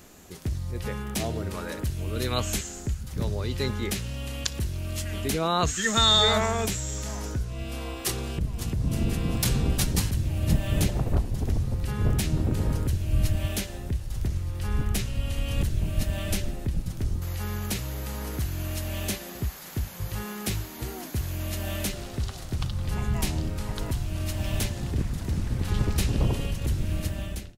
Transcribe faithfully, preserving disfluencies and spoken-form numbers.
出て青森まで戻ります。今日もいい天気。行ってきます。行ってきます。